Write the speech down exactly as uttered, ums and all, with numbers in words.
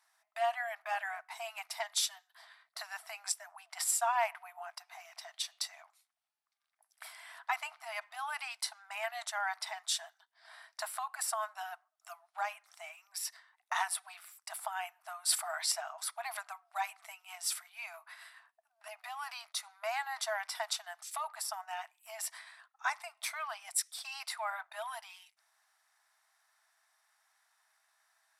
better and better at paying attention to the things that we decide we want to pay attention to. I think the ability to manage our attention, to focus on the, the right things as we've defined those for ourselves, whatever the right thing is for you, the ability to manage our attention and focus on that is, I think truly, it's key to our ability